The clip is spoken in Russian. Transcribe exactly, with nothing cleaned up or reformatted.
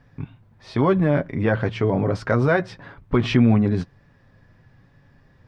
Сегодня я хочу вам рассказать, почему нельзя